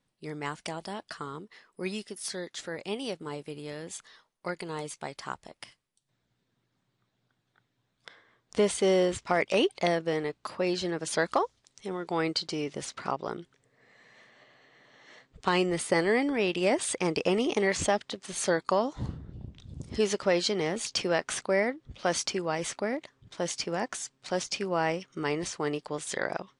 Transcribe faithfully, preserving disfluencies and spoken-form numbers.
your math gal dot com, where you could search for any of my videos organized by topic. This is part eight of an equation of a circle, and we're going to do this problem. Find the center and radius and any intercept of the circle whose equation is two x squared plus two y squared plus two x plus two y minus one equals zero.